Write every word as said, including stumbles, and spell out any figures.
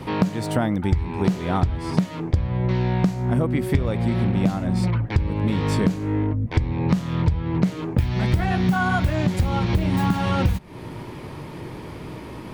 I'm just trying to be completely honest. I hope you feel like you can be honest with me too. My grandfather taught me how to